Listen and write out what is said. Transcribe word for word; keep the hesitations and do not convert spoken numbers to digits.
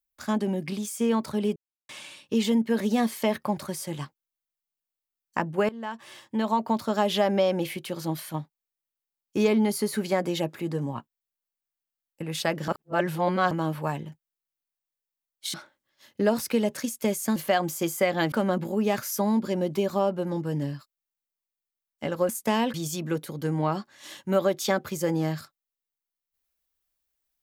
en train de me glisser entre les deux, et je ne peux rien faire contre cela. Abuela ne rencontrera jamais mes futurs enfants, et elle ne se souvient déjà plus de moi. Le chagrin relevant ma main voile. Lorsque la tristesse enferme ses serres comme un brouillard sombre et me dérobe mon bonheur. Elle restalle, visible autour de moi, me retient prisonnière.